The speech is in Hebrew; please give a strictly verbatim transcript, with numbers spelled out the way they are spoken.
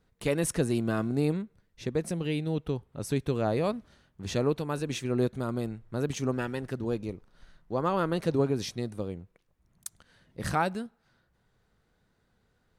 כנס כזה עם מאמנים, שבעצם ראיינו אותו, עשו איתו ראיון, ושאלו אותו מה זה בשבילו להיות מאמן, מה זה בשבילו מאמן כדורגל. הוא אמר מאמן כדורגל זה שני דברים. אחד,